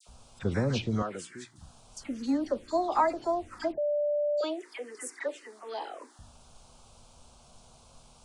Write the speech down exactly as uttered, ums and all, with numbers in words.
The Vanity Magazine. To view the full article, click the link in the description below.